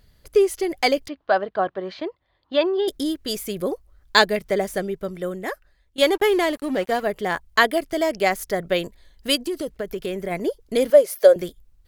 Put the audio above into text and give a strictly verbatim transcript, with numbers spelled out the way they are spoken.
North eastern electric power corporation ఎన్ఈఈపీసీఓ, Agartala సమీపంలో ఉన్న ఎనభై నాలుగు మెగావాట్ల అగర్తల గ్యాస్ టర్బైన్ విద్యుదుత్పత్తి కేంద్రాన్ని నిర్వహిస్తోంది.